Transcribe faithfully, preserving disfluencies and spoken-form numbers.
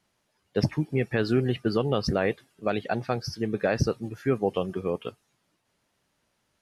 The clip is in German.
Das tut mir persönlich besonders leid, weil ich anfangs zu den begeisterten Befürwortern gehörte.